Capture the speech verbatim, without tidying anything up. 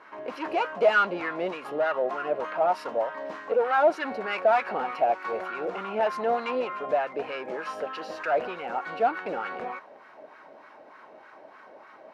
If you get down to your mini's level whenever possible, it allows him to make eye contact with you, and he has no need for bad behaviors such as striking out and jumping on you.